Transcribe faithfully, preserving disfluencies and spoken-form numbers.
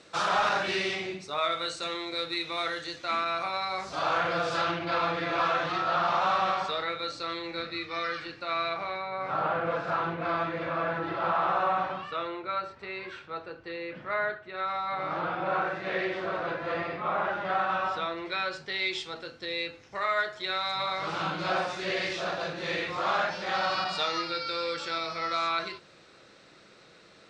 सर्वसंग विवर्जिताः सर्वसंग विवर्जिताः सर्वसंग विवर्जिताः सर्वसंग विवर्जिताः संगस्तेष्वतते प्रज्ञा संगस्तेष्वतते प्रज्ञा संगस्तेष्वतते प्रज्ञा संगस्तेष्वतते प्रज्ञा संगदोषहराहि